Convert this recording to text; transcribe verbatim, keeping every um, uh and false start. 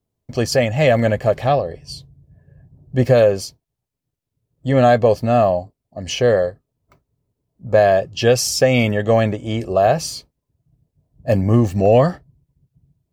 simply saying, hey, I'm going to cut calories. Because you and I both know, I'm sure, that just saying you're going to eat less and move more